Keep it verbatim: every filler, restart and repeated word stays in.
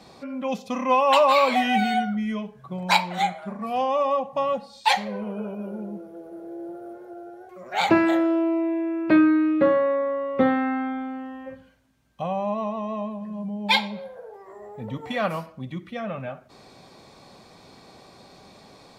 Nostrali il mio cuore trapassò. Amo. And do piano. We do piano now.